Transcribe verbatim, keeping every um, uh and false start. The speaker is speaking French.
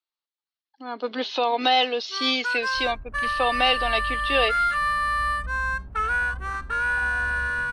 Un peu plus formel aussi, c'est aussi un peu plus formel dans la culture et